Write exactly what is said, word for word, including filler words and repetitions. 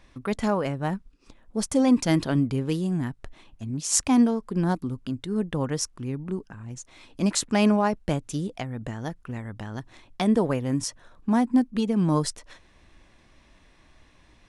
Margaret, however, was still intent on divvying up, and Miss Scandal could not look into her daughter's clear blue eyes and explain why Patty, Arabella, Clarabella, and the Whalens might not be the most